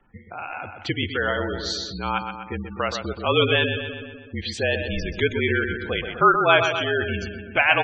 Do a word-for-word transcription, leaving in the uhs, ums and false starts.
Uh, to be fair, I was not impressed with, other than we've said he's a good leader. He played hurt last year. He's battled